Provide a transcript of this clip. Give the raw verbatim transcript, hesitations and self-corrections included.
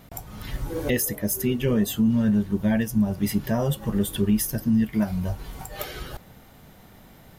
Este castillo es uno de los lugares más visitados por los turistas en Irlanda.